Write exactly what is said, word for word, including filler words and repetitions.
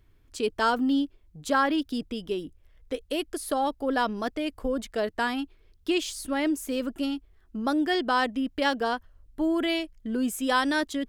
चेतावनी जारी कीती गेई ते इक सौ कोला मते खोजकर्ताएं, किश स्वयंसेवकें, मंगलबार दी भ्यागा पूरे लुइसियाना च